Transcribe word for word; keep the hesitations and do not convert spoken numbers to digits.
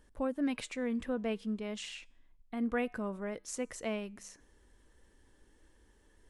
Pour the mixture into a baking dish and break over it six eggs.